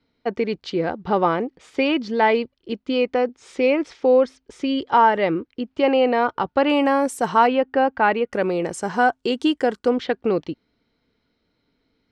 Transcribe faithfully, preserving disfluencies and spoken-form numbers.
अतिरिच्य भवान् sage live इत्येतत् सेल्स्फोर्स् सी आर् एम् इत्यनेन अपरेण सहायककार्यक्रमेण सह एकीकर्तुं शक्नोति।